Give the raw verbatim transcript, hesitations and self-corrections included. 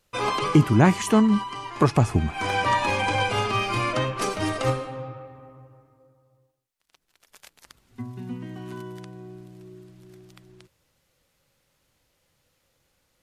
Ή τουλάχιστον προσπαθούμε.